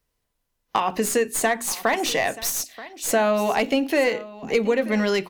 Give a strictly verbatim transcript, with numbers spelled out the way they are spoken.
opposite sex friendships. So I think that it would have been really